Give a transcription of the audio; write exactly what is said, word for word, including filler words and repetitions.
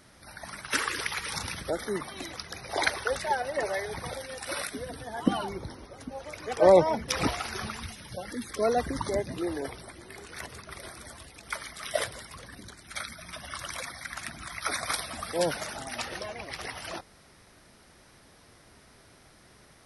Oh, tapi sekolah tu cek dulu. Oh.